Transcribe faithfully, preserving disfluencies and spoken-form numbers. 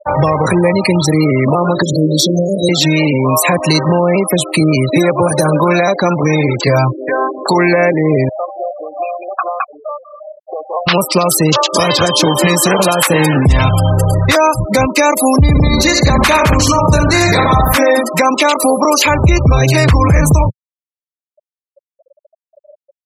بابا خلاني كنجري ماما كتقولي شنو يجي مسحات لي دموعي فاش بكيت هي بوحدها نقولها كنبغيك كل ليل مصلاسي بغات غتشوفني سير بلاصينيا يا قام كارفوني من جيت قام كارفو شنو ندير قام عارفين قام كارفو برو شحال بكيت ما كيقول غير